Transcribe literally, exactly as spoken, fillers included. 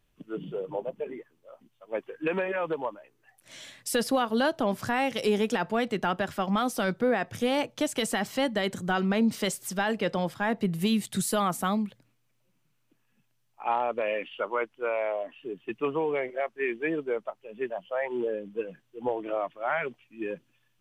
plus euh, mon matériel. Là. Ça va être le meilleur de moi-même. Ce soir-là, ton frère Éric Lapointe est en performance un peu après. Qu'est-ce que ça fait d'être dans le même festival que ton frère puis de vivre tout ça ensemble? Ah ben, ça va être... Euh, c'est, c'est toujours un grand plaisir de partager la scène de, de mon grand frère. Puis euh,